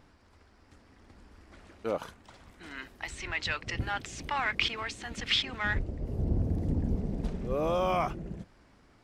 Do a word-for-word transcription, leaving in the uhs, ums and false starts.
Ugh. Hmm, I see my joke did not spark your sense of humor. Ugh.